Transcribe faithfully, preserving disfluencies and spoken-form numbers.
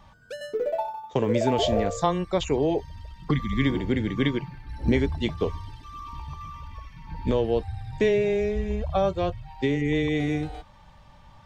この水の芯にはさん箇所をぐりぐりぐりぐりぐりぐりぐりぐり巡っていくと、登って上がって